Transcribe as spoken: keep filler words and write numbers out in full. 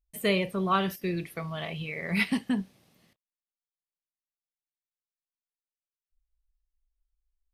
say it's a lot of food from what I hear.